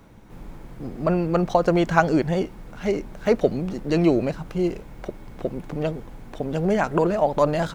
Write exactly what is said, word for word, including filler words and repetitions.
มันมันพอจะมีทางอื่นให้ให้ให้ผมยังอยู่ไหมครับพี่ผมผมผมยังผมยังไม่อยากโดนไล่ออกตอนนี้ครับ